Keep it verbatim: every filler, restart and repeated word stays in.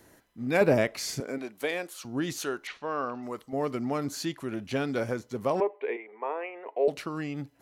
NetX, an advanced research firm with more than one secret agenda, has developed a mind-altering